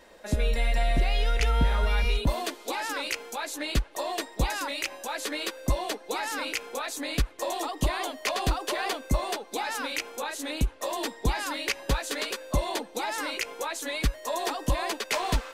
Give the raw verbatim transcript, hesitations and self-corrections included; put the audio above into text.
Watch me, that ass. Can you do it? Now watch me, ooh, watch yeah. me, watch me, ooh, watch yeah. me, watch me, ooh, watch yeah. me, watch me, ooh, okay, ooh, okay, ooh, watch yeah. me, watch me, ooh, watch yeah. me, watch me, ooh, watch yeah. me, watch me, ooh, okay.